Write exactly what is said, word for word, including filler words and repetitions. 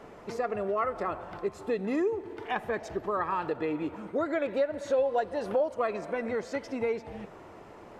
seven in Watertown. It's the new F X Capura Honda, baby. We're going to get them so like this Volkswagen's been here sixty days.